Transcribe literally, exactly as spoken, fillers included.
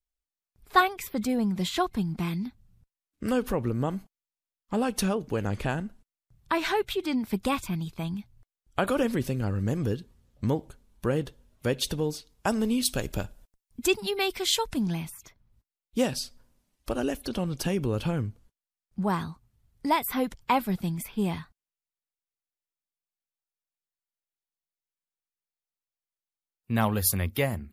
Thanks for doing the shopping, Ben. No problem, Mum. I like to help when I can. I hope you didn't forget anything. I got everything I remembered. Milk, bread, vegetables, and the newspaper. Didn't you make a shopping list? Yes, but I left it on a table at home. Well, let's hope everything's here. Now listen again